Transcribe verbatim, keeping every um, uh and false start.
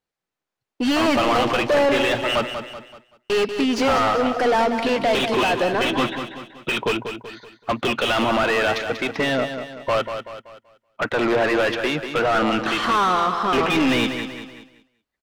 ये परमाणु परीक्षण के लिए एपीजे अब्दुल कलाम के टाइम की बात है ना? बिल्कुल बिल्कुल। अब्दुल कलाम हमारे राष्ट्रपति थे और अटल बिहारी वाजपेयी प्रधानमंत्री थे। हाँ, हाँ। लेकिन नहीं,